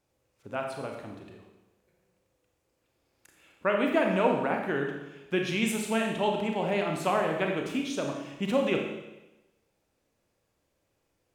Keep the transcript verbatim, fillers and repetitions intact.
For that's what I've come to do. Right? We've got no record that Jesus went and told the people, hey, I'm sorry, I've got to go teach someone. He told the